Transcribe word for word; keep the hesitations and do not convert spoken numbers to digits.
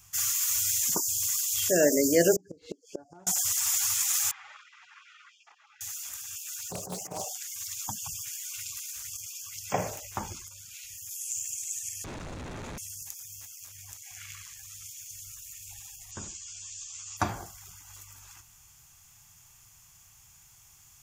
Şöyle yarım kaşık daha.